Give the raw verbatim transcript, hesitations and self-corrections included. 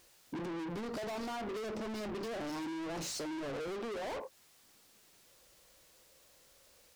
büyük adamlar bile yapamayabiliyor, yani yaşlarında oluyor.